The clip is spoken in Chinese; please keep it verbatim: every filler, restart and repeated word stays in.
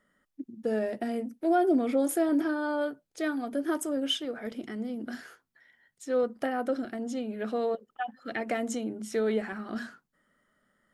对，哎，不管怎么说，虽然他这样了，但他作为一个室友还是挺安静的，就大家都很安静，然后大家都很爱干净，就也还好。